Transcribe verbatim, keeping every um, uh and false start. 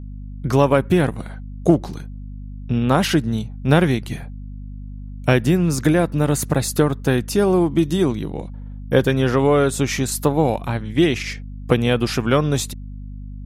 Глава первая. Куклы. Наши дни. Норвегия. Один взгляд на распростертое тело убедил его. Это не живое существо, а вещь, по неодушевленности